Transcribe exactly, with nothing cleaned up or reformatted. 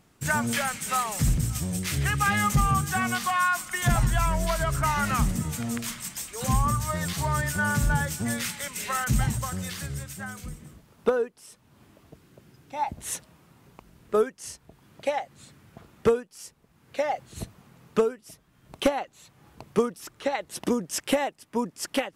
Champion sound. Keep on your mouth and go and behave and hold your corner. You always going on like this impermanent, but this is the time we... Boots. Cats. Boots. Cats. Boots. Cats. Boots. Cats. Boots. Cats. Boots. Cats. Boots. Cats.